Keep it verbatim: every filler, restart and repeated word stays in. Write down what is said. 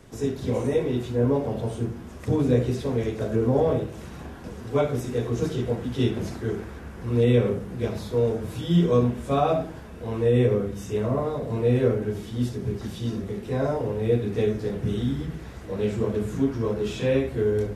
C'est qui on est, mais finalement, quand on se pose la question véritablement, et on voit que c'est quelque chose qui est compliqué, parce que on est euh, garçon ou fille, homme ou femme, on est euh, lycéen, on est euh, le fils, le petit-fils de quelqu'un, on est de tel ou tel pays, on est joueur de foot, joueur d'échecs, euh,